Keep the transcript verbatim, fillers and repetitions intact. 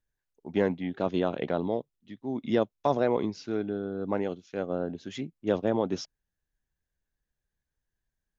ou bien du caviar également. Du coup, il n'y a pas vraiment une seule euh, manière de faire euh, le sushi. Il y a vraiment des